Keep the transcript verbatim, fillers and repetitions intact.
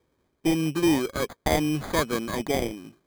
In blue at N seven again.